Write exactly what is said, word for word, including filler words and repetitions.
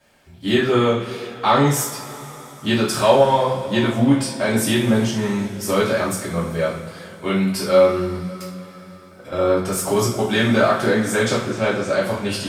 Jede Angst, jede Trauer, jede Wut eines jeden Menschen sollte ernst genommen werden. Und ähm, äh, das große Problem der aktuellen Gesellschaft ist halt, dass einfach nicht die